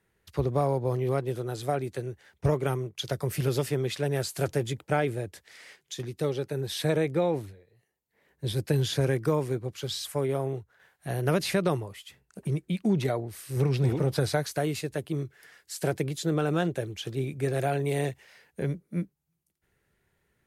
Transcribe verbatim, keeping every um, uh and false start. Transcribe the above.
podobało, bo oni ładnie to nazwali, ten program, czy taką filozofię myślenia strategic private, czyli to, że ten szeregowy, że ten szeregowy poprzez swoją e, nawet świadomość i, i udział w różnych mhm. procesach staje się takim strategicznym elementem, czyli generalnie e,